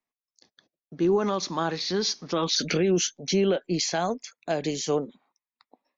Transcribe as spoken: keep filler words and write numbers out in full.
Viuen als marges dels rius Gila i Salt a Arizona.